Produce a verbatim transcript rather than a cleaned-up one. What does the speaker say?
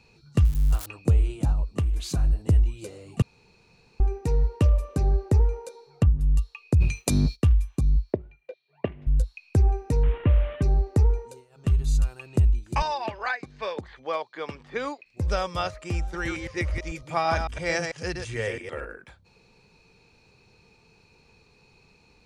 On her way out, made her sign an N D A. Yeah, I made her sign an N D A. All right, folks, welcome to the Muskie three sixty podcast, Jaybird.